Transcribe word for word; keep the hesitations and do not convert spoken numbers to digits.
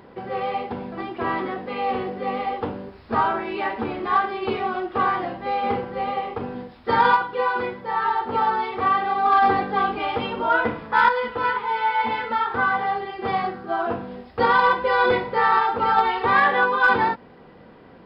I'm kinda busy. Sorry I can't answer you, I'm kinda busy. Stop going, stop going, I don't wanna talk anymore. I leave my head and my heart on the dance floor. Stop going, stop going, I don't wanna